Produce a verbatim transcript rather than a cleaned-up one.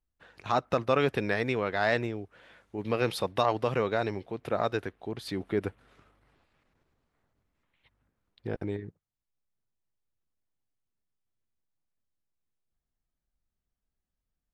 حتى لدرجة ان عيني وجعاني و... ودماغي مصدعة وظهري وجعني من كتر قعدة الكرسي وكده. يعني